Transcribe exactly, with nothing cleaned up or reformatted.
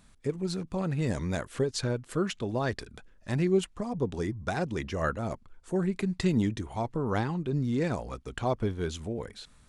It was upon him that Fritz had first alighted, and he was probably badly jarred up, for he continued to hop around and yell at the top of his voice.